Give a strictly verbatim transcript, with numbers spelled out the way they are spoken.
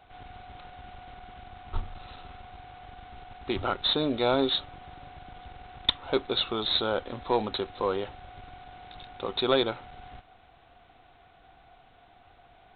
Be back soon, guys. Hope this was uh, informative for you. Talk to you later.